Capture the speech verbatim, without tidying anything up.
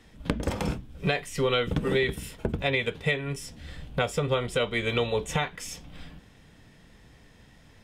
Next, you want to remove any of the pins. Now sometimes there'll be the normal tacks.